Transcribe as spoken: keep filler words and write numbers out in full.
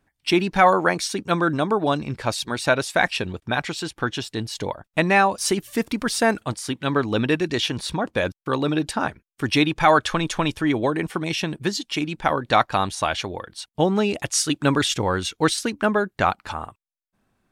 J D Power ranks Sleep Number number one in customer satisfaction with mattresses purchased in-store. And now, save fifty percent on Sleep Number limited edition smart beds for a limited time. For J D Power twenty twenty-three award information, visit j d power dot com slash awards. Only at Sleep Number stores or sleep number dot com.